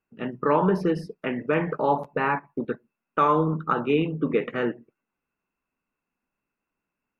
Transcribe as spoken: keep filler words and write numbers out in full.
and promises and went off back to the town again to get help.